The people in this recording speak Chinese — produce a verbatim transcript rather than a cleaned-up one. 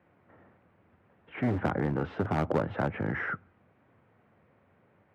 郡法院的司法管辖权属